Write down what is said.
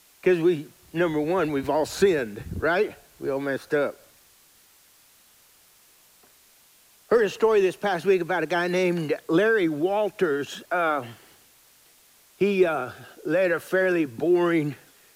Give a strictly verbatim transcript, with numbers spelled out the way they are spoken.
Because we, number one, we've all sinned, right? We all messed up. Heard a story this past week about a guy named Larry Walters. Uh, he uh, led a fairly boring